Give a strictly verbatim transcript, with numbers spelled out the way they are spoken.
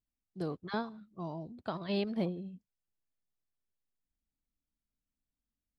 Được đó, ổn. Còn em thì